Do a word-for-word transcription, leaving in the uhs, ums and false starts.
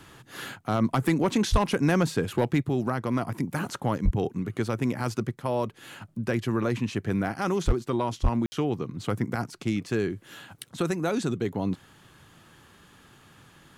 Um, I think watching Star Trek Nemesis, while people rag on that, I think that's quite important because I think it has the Picard Data relationship in there. And also it's the last time we saw them. So I think that's key too. So I think those are the big ones.